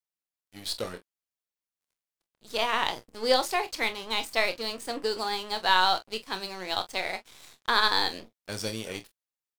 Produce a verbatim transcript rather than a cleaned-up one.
you start? Yeah, the wheels start turning. I start doing some Googling about becoming a realtor. Um, As any eighth